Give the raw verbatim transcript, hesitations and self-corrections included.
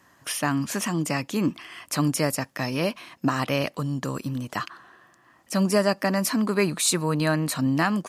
상 수상작인 정지아 작가의 말의 온도입니다. 정지아 작가는 천구백육십오 년 전남